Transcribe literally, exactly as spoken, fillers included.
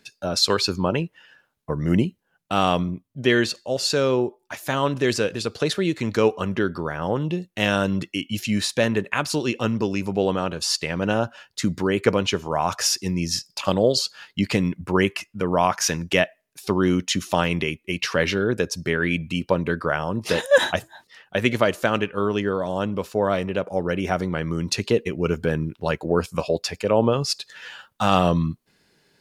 uh, source of money, or Moonie. Um, there's also, I found there's a there's a place where you can go underground, and if you spend an absolutely unbelievable amount of stamina to break a bunch of rocks in these tunnels, you can break the rocks and get through to find a, a treasure that's buried deep underground that I I think if I'd found it earlier on before I ended up already having my moon ticket, it would have been like worth the whole ticket almost. Um,